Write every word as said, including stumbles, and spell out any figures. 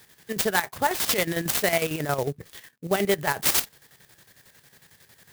into that question and say, you know, when did that